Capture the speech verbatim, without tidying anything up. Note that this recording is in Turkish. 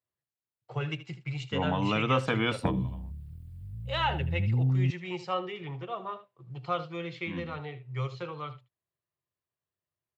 kolektif bilinç denen bir şey Romalıları da gerçekten. seviyorsun. Yani pek okuyucu bir insan değilimdir ama bu tarz böyle Hı şeyleri, hı. hani, görsel olarak